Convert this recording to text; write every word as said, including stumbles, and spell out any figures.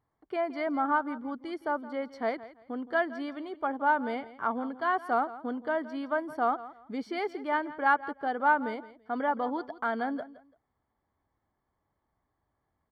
के जे महाविभूति सब जे छथि हुनकर जीवनी पढ़बामे आ हुनकासँ हुनकर जीवनसँ विशेष ज्ञान प्राप्त करबामे हमरा बहुत आनंद